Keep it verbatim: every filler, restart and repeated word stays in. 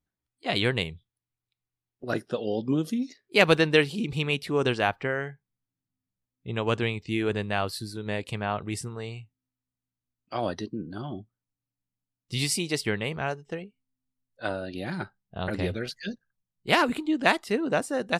Yeah, Your Name. Like the old movie? Yeah, but then there he he made two others after. You know, Wuthering With You, and then now Suzume came out recently. Oh, I didn't know. Did you see just Your Name out of the three? Uh, yeah. Okay. Are the others good? Yeah, we can do that too. That's a that's